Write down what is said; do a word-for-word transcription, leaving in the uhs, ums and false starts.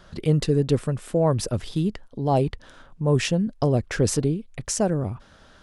into the different forms of heat, light, motion, electricity, et cetera.